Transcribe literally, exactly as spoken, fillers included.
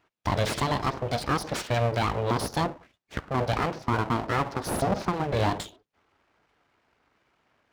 Bei der Stelle öffentlich ausgeschrieben werden möchte, hat man die Anforderung einfach so formuliert.